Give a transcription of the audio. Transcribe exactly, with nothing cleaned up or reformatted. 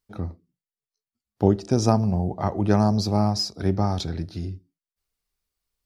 řekl: Pojďte za mnou a udělám z vás rybáře lidí.